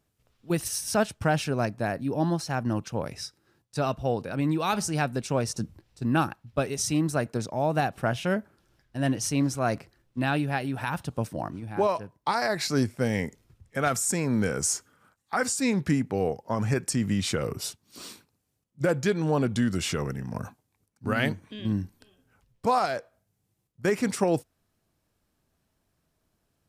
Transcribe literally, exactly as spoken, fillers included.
with such pressure like that, you almost have no choice to uphold it. I mean, you obviously have the choice to, to not, but it seems like there's all that pressure, and then it seems like now you have you have to perform. You have well, to. Well, I actually think, and I've seen this, I've seen people on hit T V shows that didn't want to do the show anymore, right? Mm-hmm. Mm. But they control